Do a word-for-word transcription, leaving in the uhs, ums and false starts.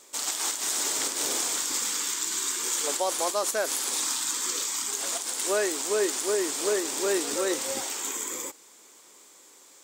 Levante, manda certo. Ui, ui, ui, ui, ui, ui.